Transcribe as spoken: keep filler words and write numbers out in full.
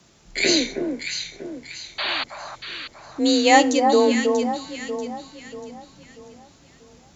мияги дом